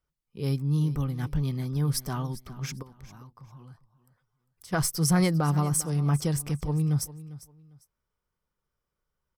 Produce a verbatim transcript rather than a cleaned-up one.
Jej dní boli naplnené neustálou túžbou po alkohole. Často zanedbávala svoje materské povinnosti.